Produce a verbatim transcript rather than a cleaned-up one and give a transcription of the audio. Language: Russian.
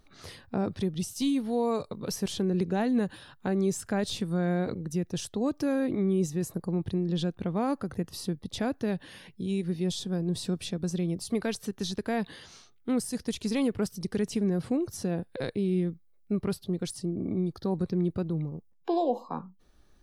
приобрести его совершенно легально, а не скачивая где-то что-то, неизвестно кому принадлежат права, как-то это все печатая и вывешивая на всеобщее обозрение. То есть, мне кажется, это же такая, ну, с их точки зрения, просто декоративная функция, и, ну, просто, мне кажется, никто об этом не подумал. Плохо.